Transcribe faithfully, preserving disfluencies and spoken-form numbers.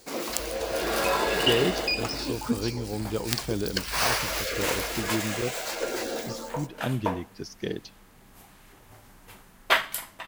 Geld, das zur Verringerung der Unfälle im Straßenverkehr ausgegeben wird, ist gut angelegtes Geld.